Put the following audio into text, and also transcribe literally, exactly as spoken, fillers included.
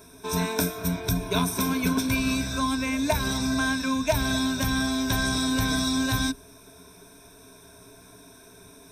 Yo soy un hijo de la madrugada.